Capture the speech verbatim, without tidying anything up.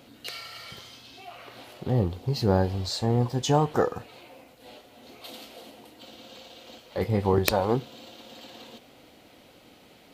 Man, he's about as insane as the Joker. A K forty-seven.